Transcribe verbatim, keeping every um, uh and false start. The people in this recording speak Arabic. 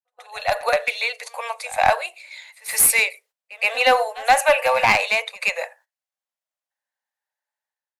والاجواء بالليل بتكون لطيفه قوي في الصيف، جميله ومناسبه لجو العائلات وكده.